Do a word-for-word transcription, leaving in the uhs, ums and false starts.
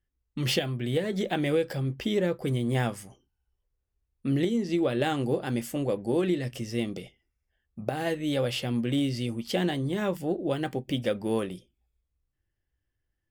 Mshambuliaji ameweka mpira kwenye nyavu. Mlinzi wa lango amefungwa goli la kizembe. Baadhi ya washambulizi huchana nyavu wanapopiga goli.